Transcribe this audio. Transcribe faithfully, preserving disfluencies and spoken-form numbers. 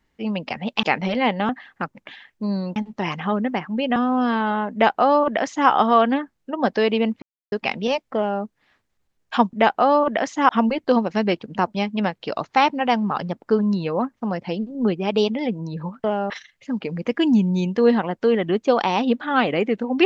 nhưng mình cảm thấy cảm thấy là nó hoặc ừm, an toàn hơn đó bà, không biết nó ờ, đỡ đỡ sợ hơn á. Lúc mà tôi đi bên Phi, tôi cảm giác ờ, không đỡ đỡ sợ. Không biết, tôi không phải phân biệt chủng tộc nha, nhưng mà kiểu ở Pháp nó đang mở nhập cư nhiều á, xong rồi thấy người da đen rất là nhiều. Ờ, xong kiểu người ta cứ nhìn nhìn tôi, hoặc là tôi là đứa châu Á hiếm hoi ở đấy thì tôi không biết